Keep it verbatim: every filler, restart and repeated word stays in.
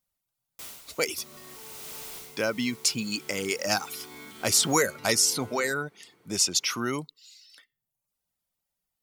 Wait. W T A F. I swear, I swear this is true.